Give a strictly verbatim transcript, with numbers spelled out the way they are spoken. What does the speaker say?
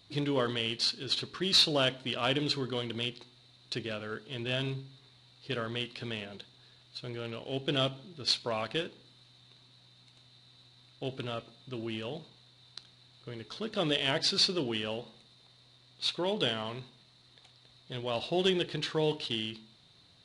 we can do our mates is to pre-select the items we're going to mate together and then hit our mate command. So I'm going to open up the sprocket, open up the wheel, I'm going to click on the axis of the wheel, scroll down, and while holding the control key,